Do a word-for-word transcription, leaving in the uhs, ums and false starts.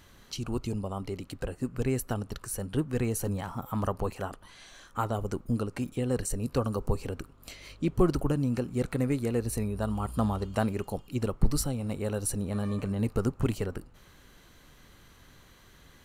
இருபத்தி ஒன்பதாம் தேதிக்கு பிறகு விரயஸ்தானத்திற்கு சென்று விரயசனியாக அமரப்போகிறார். அதாவது உங்களுக்கு ஏழரை சனி தொடங்க போகிறது. இப்பொழுது கூட நீங்கள் ஏற்கனவே ஏழரை சனி தான் மாட்டின மாதிரி தான் இருக்கும். இதில் புதுசாக என்ன ஏழரை சனி என நீங்கள் நினைப்பது புரிகிறது.